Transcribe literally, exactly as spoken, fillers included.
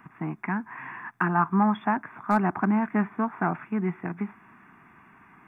cinq ans. Alors, Mon Chac sera la première ressource à offrir des services